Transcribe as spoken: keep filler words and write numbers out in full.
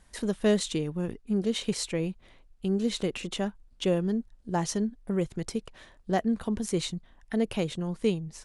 For the first year were English history, English literature, German, Latin, arithmetic, Latin composition, and occasional themes.